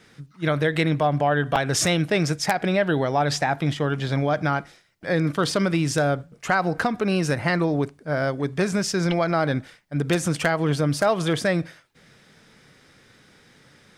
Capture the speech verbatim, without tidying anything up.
you know, they're getting bombarded by the same things that's happening everywhere, a lot of staffing shortages and whatnot. And for some of these uh, travel companies that handle with uh, with businesses and whatnot, and, and the business travelers themselves, they're saying,